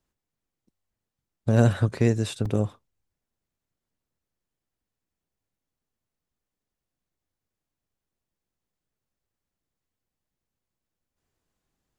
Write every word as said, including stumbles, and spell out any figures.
Ja, okay, das stimmt auch.